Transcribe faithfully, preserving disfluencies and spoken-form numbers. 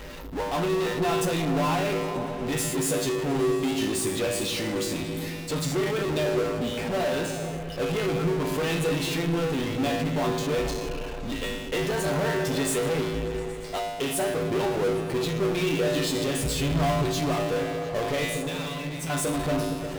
I'm going to now tell you why this is such a cool feature, this suggested streamer sync. So it's a great way to network because if you have a group of friends that you stream with or you've met people on Twitch, it doesn't hurt to just say, hey, uh, it's like a billboard. Could you put me as your suggested streamer? I'll put you out there. Okay? So now anytime someone comes,